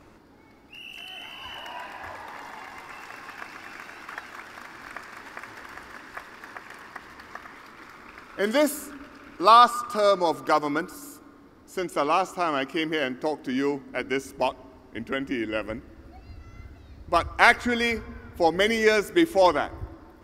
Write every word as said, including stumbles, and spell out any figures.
In this last term of governments, since the last time I came here and talked to you at this spot in twenty eleven, but actually for many years before that,